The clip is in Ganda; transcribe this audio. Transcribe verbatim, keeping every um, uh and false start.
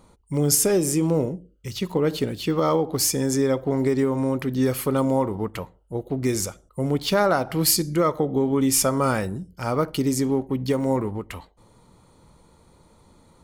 Mu nsi ezimu ekikolwa kino kibaawo okusinziira ku ngeri omuntu gye yafunamu olubuto. Okugeza, omukyala atuusiddwako gw'obuliisamaanyi aba akkirizibwa okuggyamu olubuto.